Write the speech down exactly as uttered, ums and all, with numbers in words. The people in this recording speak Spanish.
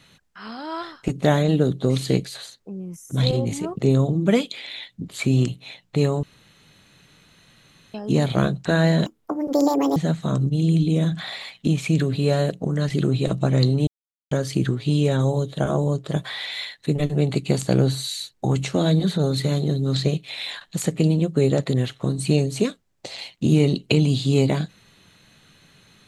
¡Ah! que traen los dos sexos. ¿En Imagínese, serio? de hombre, sí, de hombre, ¿Y y ahí? arranca un dilema en esa familia y cirugía, una cirugía para el niño, otra cirugía, otra, otra. Finalmente que hasta los ocho años o doce años, no sé, hasta que el niño pudiera tener conciencia y él eligiera